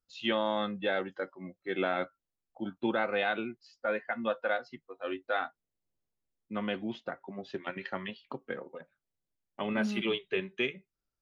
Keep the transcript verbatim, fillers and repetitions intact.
ya ahorita como que la cultura real se está dejando atrás y pues ahorita no me gusta cómo se maneja México, pero bueno, aún así uh-huh. lo intenté